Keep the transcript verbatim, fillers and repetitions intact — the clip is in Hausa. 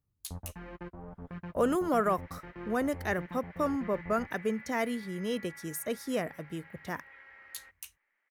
Oumou-Rock wani ƙarfaffen babban abin tarihi ne da ke tsakiyar Abeokuta.